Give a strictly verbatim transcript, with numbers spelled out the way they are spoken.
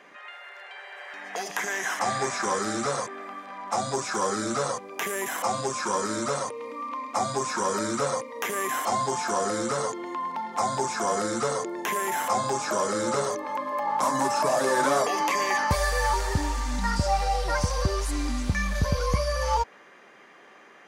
Okay, I'ma try it out. I'ma try it out. Okay, I'ma try it out. I'ma try it out. Okay, I'ma try it out. I'ma try it out. Okay, I'ma try it out. I'ma try it out. Okay.